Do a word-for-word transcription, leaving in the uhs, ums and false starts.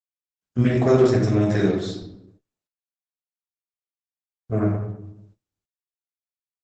mil cuatrocientos noventa y dos. Ah,